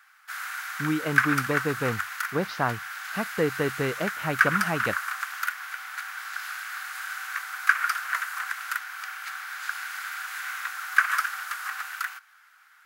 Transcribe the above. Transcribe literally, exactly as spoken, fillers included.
Nguyen Nguyen bê vê vê en, website h t t p s hai chấm hai gạch